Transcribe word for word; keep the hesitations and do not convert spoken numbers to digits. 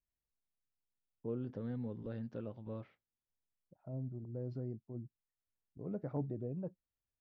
كله تمام والله، انت إيه الاخبار؟ الحمد لله زي الفل. بقول لك يا حبي، بما انك